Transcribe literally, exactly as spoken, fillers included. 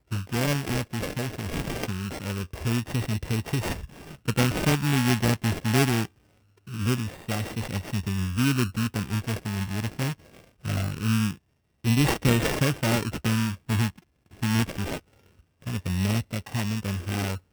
The drug application systems are a paycheck and paycheck, but then suddenly you got these little, little flashes of something really deep and interesting and beautiful. Uh, in, in this case, so far, it's been, he, he makes this kind of a meta comment on how